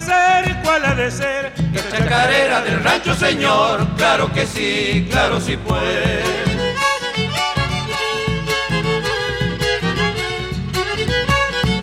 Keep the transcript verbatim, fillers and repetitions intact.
ser, ¿cuál ha de ser? Esta chacarera del rancho, señor, claro que sí, claro sí pues.